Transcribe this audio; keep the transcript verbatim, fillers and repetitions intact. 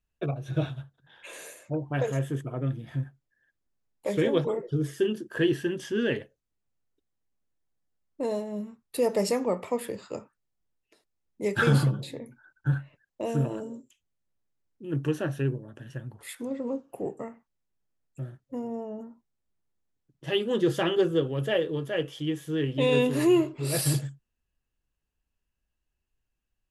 对吧？是吧？还还但是还是啥东西？反水果它正我是生可以生吃的呀。嗯，对啊，百香果泡水喝也可以生吃。是吧？嗯，那不算水果吧，百香果。什么什么果儿？嗯，嗯它一共就三个字，我再我再提示一个字，嗯，